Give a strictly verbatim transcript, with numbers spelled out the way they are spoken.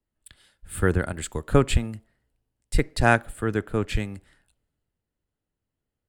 further underscore coaching, TikTok, further coaching,